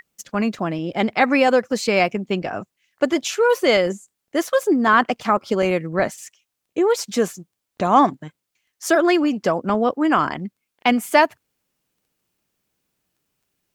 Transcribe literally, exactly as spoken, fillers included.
twenty twenty and every other cliche I can think of. But the truth is, this was not a calculated risk. It was just dumb. Certainly, we don't know what went on. And Seth